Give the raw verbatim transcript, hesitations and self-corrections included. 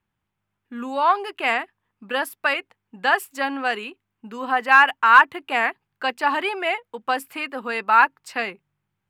लुओंगकेँ बृहस्पति दस जनवरी दू हजार आठ केँ कचहरीमे उपस्थित होयबाक छै।